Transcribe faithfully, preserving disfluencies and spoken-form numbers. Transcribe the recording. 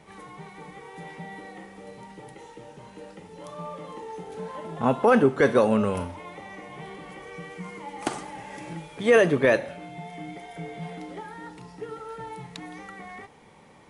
Apa joget kok ngono? Piye lek joget?